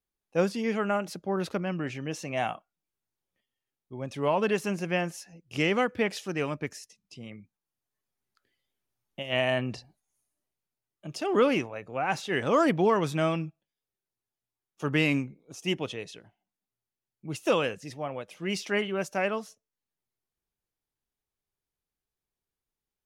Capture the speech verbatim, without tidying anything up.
Those of you who are not Supporters Club members, you're missing out. We went through all the distance events, gave our picks for the Olympics t- team. And until really like last year, Hillary Bohr was known for being a steeplechaser. We still is. He's won, what, three straight U S titles?